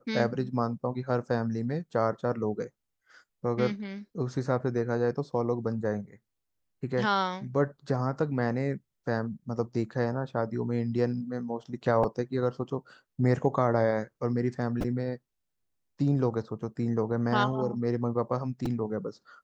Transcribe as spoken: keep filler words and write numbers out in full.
हम्म average मानता हूँ कि हर फैमिली में चार चार लोग हैं, तो अगर हम्म हम्म। उस हिसाब से देखा जाए तो सौ लोग बन जाएंगे। ठीक है। हाँ। बट जहाँ तक मैंने फैम मतलब देखा है ना, शादियों में इंडियन में मोस्टली क्या होता है कि अगर सोचो मेरे को कार्ड आया है और मेरी फैमिली में तीन लोग हैं, सोचो तीन लोग हैं, मैं हूँ और हाँ। मेरे मम्मी पापा, हम तीन लोग हैं बस।